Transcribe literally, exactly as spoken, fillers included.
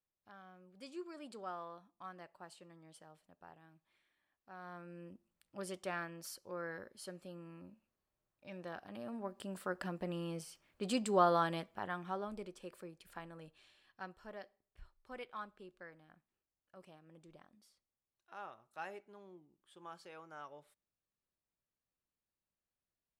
Um, did you really dwell on that question on yourself na parang, um, was it dance or something in the, ano yung working for companies? Did you dwell on it? Parang how long did it take for you to finally um, put it, put it on paper na, okay, I'm gonna do dance? Ah, kahit nung sumasayaw na ako